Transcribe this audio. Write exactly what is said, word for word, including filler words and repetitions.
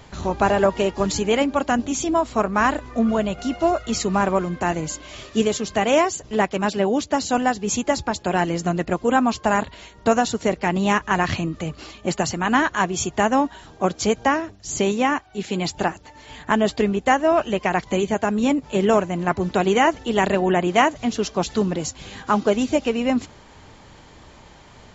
Para lo que considera importantísimo formar un buen equipo y sumar voluntades. Y de sus tareas, la que más le gusta son las visitas pastorales, donde procura mostrar toda su cercanía a la gente. Esta semana ha visitado Orxeta, Sella y Finestrat. A nuestro invitado le caracteriza también el orden, la puntualidad y la regularidad en sus costumbres, aunque dice que viven